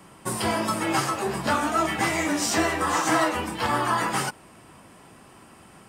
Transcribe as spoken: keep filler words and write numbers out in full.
Don't be ashamed.